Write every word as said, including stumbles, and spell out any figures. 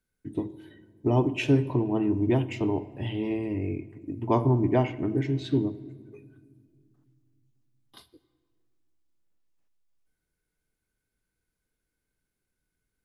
Capito? Vlahovic e Colomani non mi piacciono e Lukaku non mi piace, non mi piace nessuno.